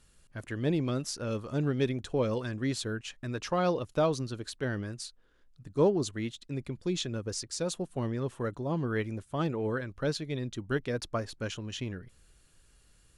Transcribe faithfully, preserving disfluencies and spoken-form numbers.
After many months of unremitting toil and research and the trial of thousands of experiments, the goal was reached in the completion of a successful formula for agglomerating the fine ore and pressing it into briquettes by special machinery.